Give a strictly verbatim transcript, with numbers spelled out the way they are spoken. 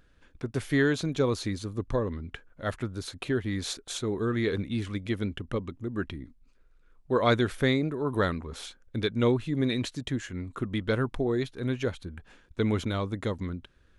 that the fears and jealousies of the Parliament, after the securities so early and easily given to public liberty, were either feigned or groundless, and that no human institution could be better poised and adjusted than was now the government